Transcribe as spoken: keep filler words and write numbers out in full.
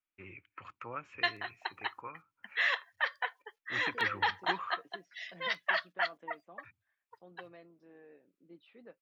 Et pour toi, c'est c'était quoi? Ou c'est C'est toujours en c'est cours? c'est su c'est super intéressant, ton domaine de d'études.